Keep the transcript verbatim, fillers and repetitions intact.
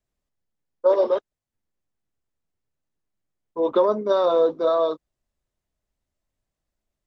لا لا. وكمان آه، ده